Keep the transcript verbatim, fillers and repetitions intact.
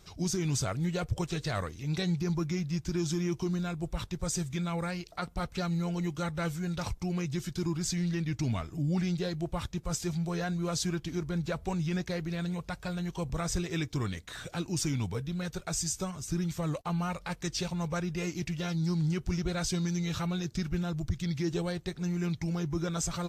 Ousseynou Sarr ñu jàpp ko ca Thiaroye, Ngagne Demba Gueye di trésorier communal bu parti Pastef ginnaaw raay ak Pape Thiam ñoo nga ñu garde à vue ndax tuumay jëfi terroriste yu ñu leen di tuumal. Wuli Ndiaye bu parti Pastef Mboyaan mi waa sûreté urbaine jàppoon yéenekaay bi nee nañu takkal nañu ko bracelet électronique. Al Ousseynou Ba di maître assistant Serigne Fallou Amar ak Cheikhno Bari di ay étudiant ñoom ñëpp libération mi ngi ñuy xamal ne tribunal bu Pikine Guédiawaye teg nañu leen tuumay bëgg na saxal